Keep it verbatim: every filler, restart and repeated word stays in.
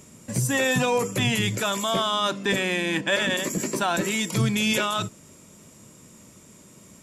से रोटी कमाते हैं, सारी दुनिया